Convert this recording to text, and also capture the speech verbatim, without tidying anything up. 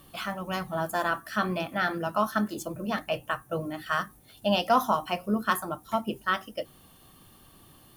ทางโรงแรมของเราจะรับคำแนะนำแล้วก็คำติชมทุกอย่างไปปรับปรุงนะคะยังไงก็ขออภัยคุณลูกค้าสำหรับข้อผิดพลาดที่เกิด